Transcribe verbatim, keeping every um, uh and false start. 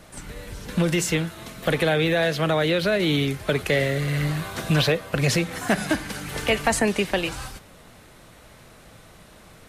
Moltíssim, perquè la vida és meravellosa i perquè, no sé, perquè sí. Què et fa sentir feliç?